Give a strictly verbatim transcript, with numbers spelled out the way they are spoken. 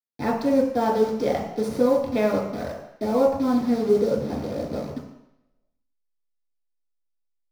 After her father's death, the sole care of her fell upon her widowed mother alone.